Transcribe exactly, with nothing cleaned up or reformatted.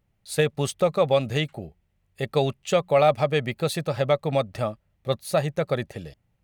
ସେ ପୁସ୍ତକ ବନ୍ଧେଇକୁ ଏକ ଉଚ୍ଚ କଳା ଭାବେ ବିକଶିତ ହେବାକୁ ମଧ୍ୟ ପ୍ରୋତ୍ସାହିତ କରିଥିଲେ ।